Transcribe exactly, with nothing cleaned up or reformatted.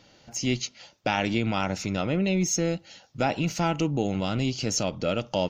یک برگه معرفی نامه می نویسه و این فرد رو به عنوان یک حسابدار قابل